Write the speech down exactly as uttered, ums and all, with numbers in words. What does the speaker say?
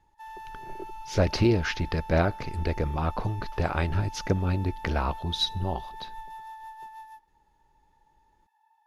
Seither steht der Berg in der Gemarkung der Einheitsgemeinde Glarus Nord.